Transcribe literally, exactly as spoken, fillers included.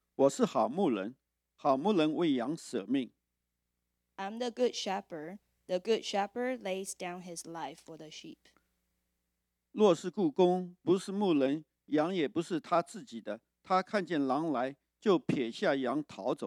我是好牧人，好牧人为羊舍命。I'm the good shepherd. The good shepherd lays down his life for the sheep. 若是雇工，不是牧人，羊也不是他自己的，他看见狼来，就撇下羊逃走。